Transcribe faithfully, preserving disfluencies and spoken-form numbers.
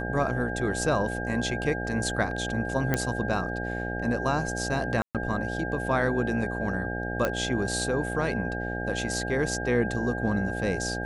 brought her to herself, and she kicked and scratched and flung herself about, and at last sat down upon a heap of firewood in the corner. But she was so frightened that she scarce dared to look one in the face.